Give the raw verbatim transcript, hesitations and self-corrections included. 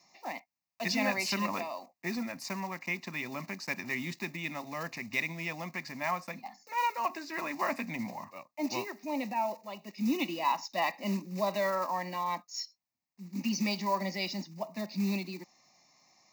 different a isn't generation similar, ago. Isn't that similar, Kate, to the Olympics? That there used to be an allure to getting the Olympics, and now it's like, yes. I don't know if this is really worth it anymore. Well, and to well, your point about like the community aspect and whether or not these major organizations, what their community